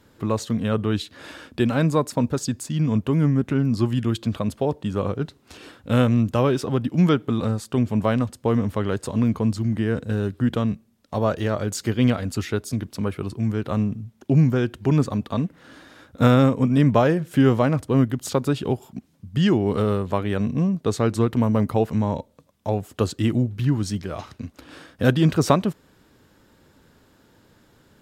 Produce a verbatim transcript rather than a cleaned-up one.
Belastung eher durch den Einsatz von Pestiziden und Düngemitteln sowie durch den Transport dieser halt. Ähm, dabei ist aber die Umweltbelastung von Weihnachtsbäumen im Vergleich zu anderen Konsumgütern aber eher als geringe einzuschätzen, gibt zum Beispiel das Umwelt an, Umweltbundesamt an. Äh, und nebenbei, für Weihnachtsbäume gibt es tatsächlich auch Bio-Varianten. Äh, Deshalb sollte man beim Kauf immer auf das E U-Bio-Siegel achten. Ja, die interessante